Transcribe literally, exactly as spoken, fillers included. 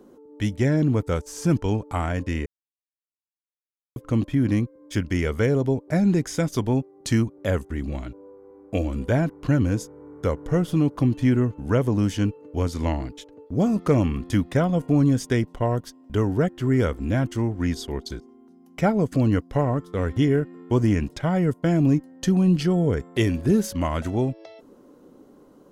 began with a simple idea. Computing should be available and accessible to everyone. On that premise, the personal computer revolution was launched. Welcome to California State Parks Directory of Natural Resources. California parks are here for the entire family to enjoy. In this module,